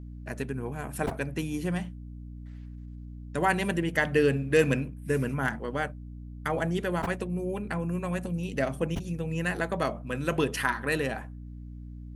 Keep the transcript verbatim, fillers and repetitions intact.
อาจจะเป็นแบบว่าสลับกันตีใช่ไหมแต่ว่าอันนี้มันจะมีการเดินเดินเหมือนเดินเหมือนหมากแบบว่าเอาอันนี้ไปวางไว้ตรงนู้นเอานู้นวางไว้ตรงนี้เดี๋ยวคนนี้ยิงตรงนี้นะแล้วก็แบบเหมือนระเบิดฉากได้เลยอะ